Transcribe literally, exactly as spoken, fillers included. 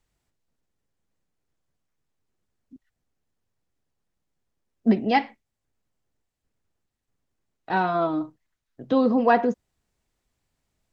Đỉnh nhất. Ờ, tôi hôm qua tôi